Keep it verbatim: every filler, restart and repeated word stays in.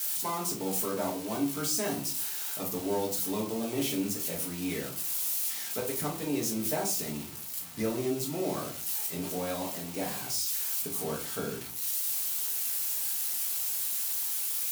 responsible for about one percent of the world's global emissions every year. But the company is investing billions more in oil and gas, the court heard.